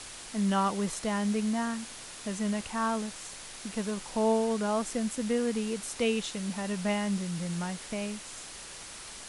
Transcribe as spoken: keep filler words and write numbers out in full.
And notwithstanding that, as in a callous, because of cold all sensibility its station had abandoned in my face,